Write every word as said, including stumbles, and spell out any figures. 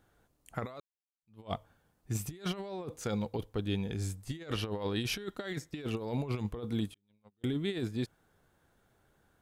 Раз, два. Сдерживала цену от падения. Сдерживала. Еще и как сдерживала. Можем продлить немного левее. Здесь